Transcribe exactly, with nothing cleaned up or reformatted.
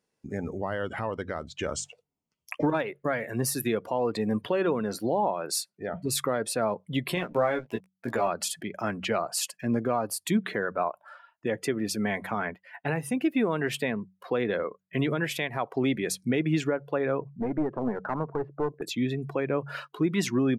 And why are how are the gods just? Right, right. And this is the apology. And then Plato in his Laws yeah. describes how you can't bribe the, the gods to be unjust. And the gods do care about the activities of mankind. And I think if you understand Plato and you understand how Polybius, maybe he's read Plato, maybe it's only a commonplace book that's using Plato, Polybius really